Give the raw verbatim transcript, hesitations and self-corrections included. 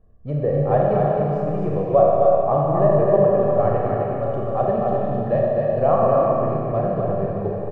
இந்த அரியநாட்டின் சிறிய வௌவால் அங்குள்ள வெப்பமண்டல காடுகள் மற்றும் அதனை சுற்றியுள்ள கிராம நாடுகளில் மறந்து கொண்டிருக்கும்.